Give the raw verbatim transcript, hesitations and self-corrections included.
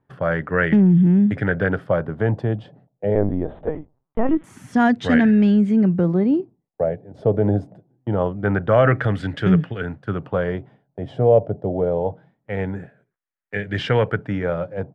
identify a grape. Mm-hmm. It can identify the vintage and the estate. That is such right. an amazing ability. Right. And so then his, you know, then the daughter comes into mm. the pl- into the play. They show up at the will, and they show up at the uh, at